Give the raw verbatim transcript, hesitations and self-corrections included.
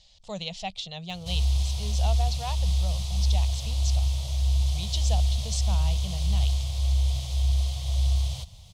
for the affection of young ladies is of as rapid growth as Jack's beanstalk, reaches up to the sky in a night,